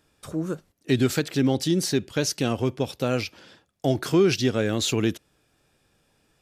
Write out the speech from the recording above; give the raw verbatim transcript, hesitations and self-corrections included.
trouve. Et de fait, Clémentine, c'est presque un reportage en creux, je dirais, hein, sur les